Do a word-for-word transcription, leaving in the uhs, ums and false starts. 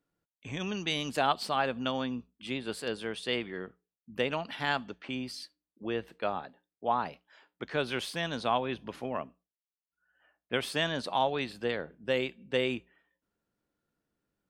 human beings outside of knowing Jesus as their Savior, they don't have the peace with God. Why? Because their sin is always before them. Their sin is always there. They, they,